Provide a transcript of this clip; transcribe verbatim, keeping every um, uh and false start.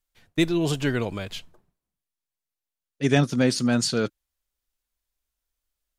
Dit is onze Juggernaut match. Ik denk dat de meeste mensen